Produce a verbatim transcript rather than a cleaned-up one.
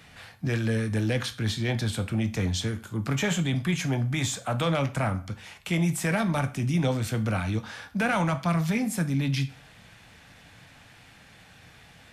del, dell'ex presidente statunitense, il processo di impeachment bis a Donald Trump, che inizierà martedì nove febbraio, darà una parvenza di legittimità